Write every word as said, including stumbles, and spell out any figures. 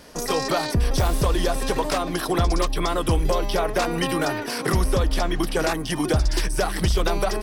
صحبت چند سالی است که با غم میخونم اونا که منو دنبال کردن میدونن روزای کمی بود که رنگی بودم زخمی شدم وقتی